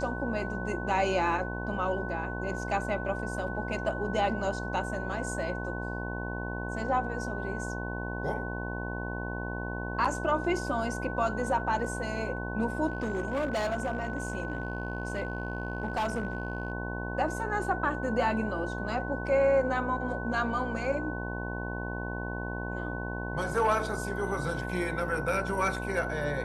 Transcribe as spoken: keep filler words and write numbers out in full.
estão com medo de, da I A tomar o lugar, de eles ficarem sem a profissão, porque tá, o diagnóstico está sendo mais certo. Você já viu sobre isso? Como? As profissões que podem desaparecer no futuro, uma delas é a medicina. Você, por causa do, deve ser nessa parte de diagnóstico, né? Porque na mão, na mão mesmo. Não. Mas eu acho assim, viu, Rosângela, que na verdade eu acho que é,